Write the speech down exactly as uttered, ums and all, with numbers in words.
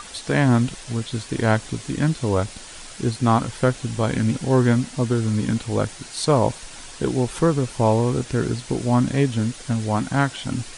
Stand, which is the act of the intellect, is not affected by any organ other than the intellect itself. It will further follow that there is but one agent and one action,